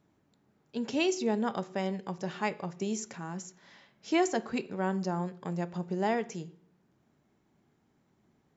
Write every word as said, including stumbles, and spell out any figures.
In case you are not a fan of the hype of these cars, here's a quick rundown on their popularity.